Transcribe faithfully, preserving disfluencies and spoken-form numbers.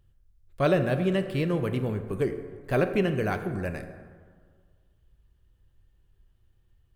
பல நவீன கேனோ வடிவமைப்புகள் கலப்பினங்களாக உள்ளன.